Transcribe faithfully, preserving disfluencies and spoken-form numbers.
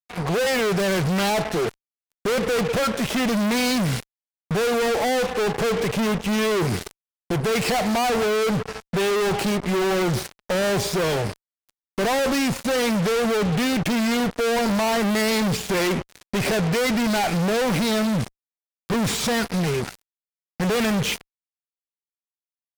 greater than his master. If they persecuted me, they will also persecute you. If they kept my word, they will keep yours also. But all these things they will do to you for my name's sake, because they do not know him who sent me. And then in